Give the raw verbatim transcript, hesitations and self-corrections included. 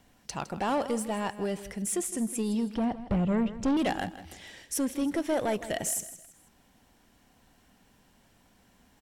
talk about is that with consistency, you get better data. So think of it like this.